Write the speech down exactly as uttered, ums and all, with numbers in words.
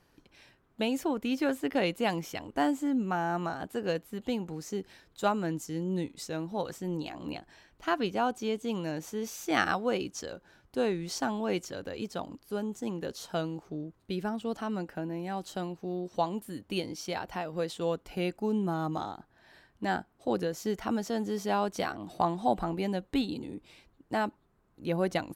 没错，的确是可以这样想，但是妈妈这个字并不是专门指女生或者是娘娘，它比较接近呢是下位者对于上位者的一种尊敬的称呼。比方说他们可能要称呼皇子殿下，他也会说태군妈妈，那或者是他们甚至是要讲皇后旁边的婢女，那也会讲